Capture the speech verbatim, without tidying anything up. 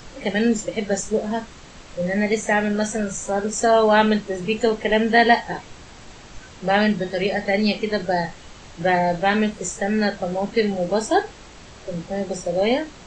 كمان مش بحب اسلقها ان انا لسه اعمل مثلا الصلصة واعمل تسبيكة والكلام ده، لا بعمل بطريقة تانية كده، بعمل في السمنة طماطم وبصل، طماطم بصلاية